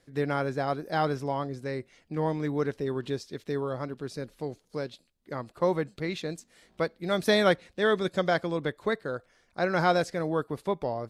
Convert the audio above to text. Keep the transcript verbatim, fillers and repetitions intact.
They're not as out out as long as they normally would if they were just if they were one hundred percent full-fledged um, COVID patients. But you know what I'm saying? Like they were able to come back a little bit quicker. I don't know how that's going to work with football.